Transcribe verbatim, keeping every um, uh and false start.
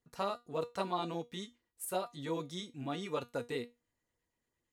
ಥ ವರ್ತಮಾನೋಪಿ ಸ ಯೋಗಿ ಮಯಿ ವರ್ತತೆ.